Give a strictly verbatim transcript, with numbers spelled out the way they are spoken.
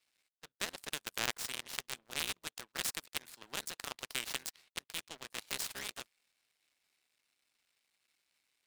The benefit of the vaccine should be weighed with the risk of influenza complications in people with a history of